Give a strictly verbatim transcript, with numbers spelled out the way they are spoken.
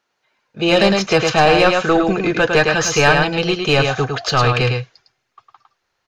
Während der Feier flogen über der Kaserne Militärflugzeuge.